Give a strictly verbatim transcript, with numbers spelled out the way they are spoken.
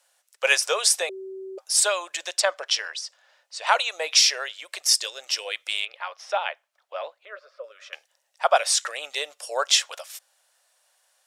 But as those things, so do the temperatures. So how do you make sure you can still enjoy being outside? Well, here's a solution. How about a screened-in porch with a